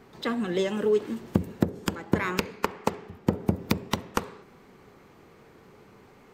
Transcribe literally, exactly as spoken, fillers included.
trong mà liền ruột mà trầm